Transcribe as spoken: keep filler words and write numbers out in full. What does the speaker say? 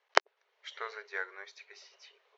Что за диагностика сети?